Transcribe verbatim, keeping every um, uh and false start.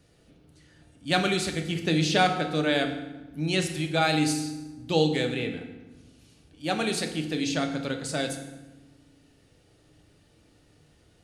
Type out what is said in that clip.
Я молюсь о каких-то вещах, которые не сдвигались долгое время. Я молюсь о каких-то вещах, которые касаются